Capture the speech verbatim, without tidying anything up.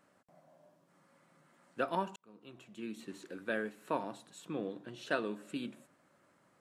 The article introduces a very fast, small and shallow feed.